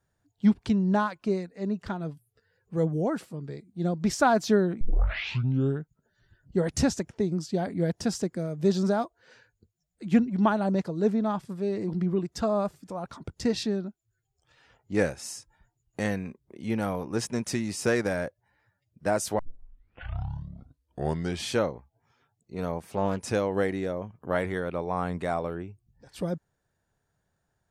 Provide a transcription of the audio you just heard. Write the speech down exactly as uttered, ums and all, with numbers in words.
you cannot get any kind of reward from it, you know, besides your your, your artistic things, your, your artistic uh, visions out. You, you might not make a living off of it. It will be really tough. It's a lot of competition. Yes. And, you know, listening to you say that, that's why on this show, you know, Flow and Tell Radio right here at Align Gallery. That's right.